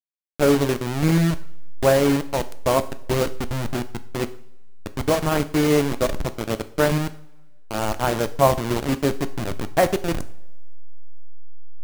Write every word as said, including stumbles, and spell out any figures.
proposal is a new way of starting to work with inclusive. If you've got an idea and you've got a couple of other friends, uh, either part of your ecosystem or competitors,